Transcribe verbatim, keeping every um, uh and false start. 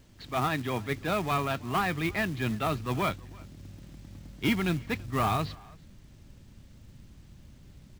behind your Victor while that lively engine does the work. Even in thick grass,